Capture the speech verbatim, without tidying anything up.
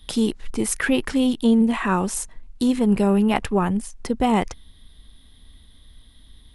Keep discreetly in the house, even going at once to bed.